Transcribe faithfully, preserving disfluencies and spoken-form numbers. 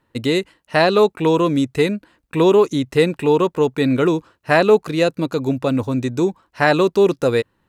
ಗೆ ಹ್ಯಾಲೋಕ್ಲೋರೋಮೀಥೇನ್, ಕ್ಲೋರೋಈಥೇನ್ ಕ್ಲೋರೋಪ್ರೋಪೇನ್ ಗಳು ಹ್ಯಾಲೋ ಕ್ರಿಯಾತ್ಮಕ ಗುಂಪನ್ನು ಹೊಂದಿದ್ದು ಹ್ಯಾಲೋ ತೋರುತ್ತವೆ.